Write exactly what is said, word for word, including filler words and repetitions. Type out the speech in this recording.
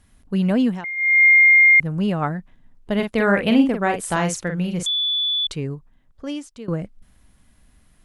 We know you have than we are, but if there are any the right size for me to to, please do it.